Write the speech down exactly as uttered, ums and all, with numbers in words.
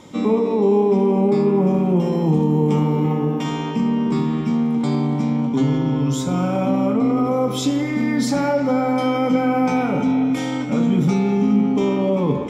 우산 없이 살다가 아주 흠뻑